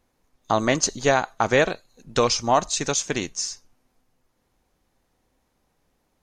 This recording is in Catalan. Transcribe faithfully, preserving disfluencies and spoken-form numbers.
Almenys hi ha haver dos morts i dos ferits.